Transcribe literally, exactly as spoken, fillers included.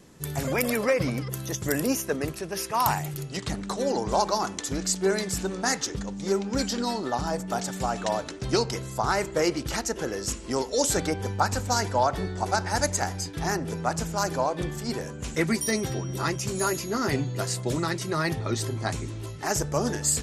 And when you're ready, just release them into the sky. You can call or log on to experience the magic of the original live butterfly garden. You'll get five baby caterpillars. You'll also get the Butterfly Garden pop-up habitat and the Butterfly Garden feeder. Everything for nineteen ninety-nine plus four ninety-nine post and packing. As a bonus,